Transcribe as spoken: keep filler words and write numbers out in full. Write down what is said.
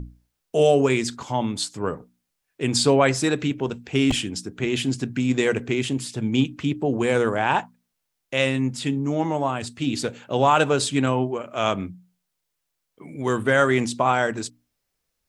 always comes through. And so I say to people, the patience, the patience to be there, the patience to meet people where they're at, and to normalize peace. A, a lot of us, you know, um, we're very inspired to